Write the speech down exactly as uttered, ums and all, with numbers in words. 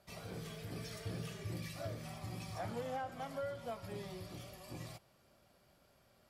And we have members of the